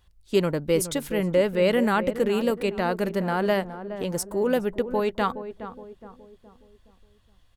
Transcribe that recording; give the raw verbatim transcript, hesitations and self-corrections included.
என்னோட best friend வேற நாட்டுக்கு ரீலோகேட் ஆகுறதுனால எங்க ஸ்கூல விட்டு போயிட்டான்.